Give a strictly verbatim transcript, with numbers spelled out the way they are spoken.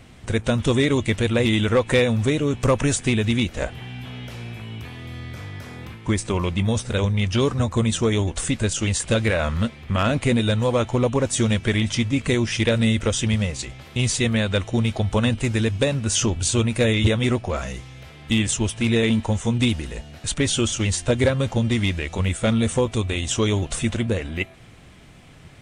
Altrettanto vero che per lei il rock è un vero e proprio stile di vita. Questo lo dimostra ogni giorno con i suoi outfit su Instagram, ma anche nella nuova collaborazione per il C D che uscirà nei prossimi mesi, insieme ad alcuni componenti delle band Subsonica e Jamiroquai. Il suo stile è inconfondibile, spesso su Instagram condivide con i fan le foto dei suoi outfit ribelli,